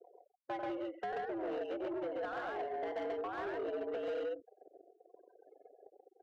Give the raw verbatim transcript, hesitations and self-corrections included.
but he certainly didn't design that an army be.